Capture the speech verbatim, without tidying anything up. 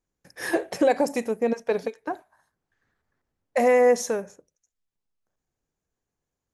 La Constitución es perfecta. Eso es.